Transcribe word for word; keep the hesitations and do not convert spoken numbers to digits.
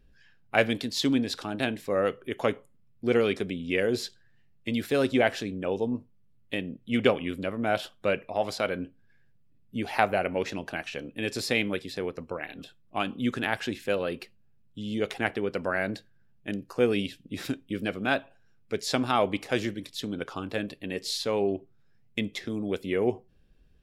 I've been consuming this content for, it quite literally could be years, and you feel like you actually know them, and you don't, you've never met, but all of a sudden you have that emotional connection. And it's the same, like you said, with the brand. On you can actually feel like you're connected with the brand, and clearly you, you've never met, but somehow because you've been consuming the content and it's so in tune with you,